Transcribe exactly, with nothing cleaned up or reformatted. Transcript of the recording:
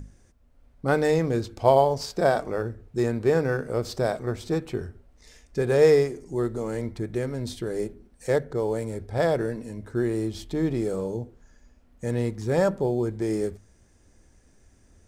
My name is Paul Statler, the inventor of Statler Stitcher. Today we're going to demonstrate echoing a pattern in Create Studio. An example would be if